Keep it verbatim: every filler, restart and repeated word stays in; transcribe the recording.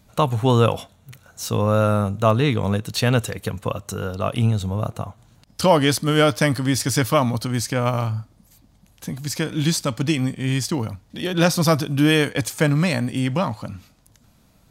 där på sju år. Så eh, där ligger en litet kännetecken på att eh, det är ingen som har varit här. Tragiskt, men jag tänker att vi ska se framåt och vi ska, tänker vi ska lyssna på din historia. Jag läste någonstans att du är ett fenomen i branschen.